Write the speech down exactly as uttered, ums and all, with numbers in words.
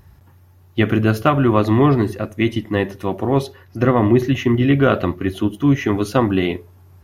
Я предоставлю возможность ответить на этот вопрос здравомыслящим делегатам, присутствующим в Ассамблее.